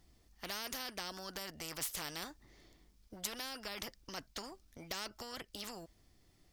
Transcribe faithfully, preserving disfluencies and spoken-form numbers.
ರಾಧಾ ದಾಮೋದರ್ ದೇವಸ್ಥಾನ, ಜುನಾಗಢ್ ಮತ್ತು ಡಾಕೋರ್ ಇವು